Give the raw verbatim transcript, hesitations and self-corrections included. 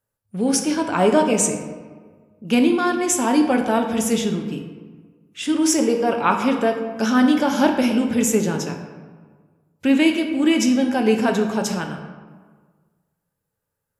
वो उसके हाथ आएगा कैसे? गनीमार ने सारी पड़ताल फिर से शुरू की। शुरू से लेकर आखिर तक कहानी का हर पहलू फिर से जांचा, प्रिवे के पूरे जीवन का लेखा जोखा छाना।